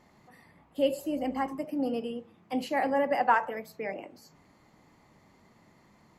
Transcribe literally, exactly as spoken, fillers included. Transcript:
K H C has impacted the community, and share a little bit about their experience.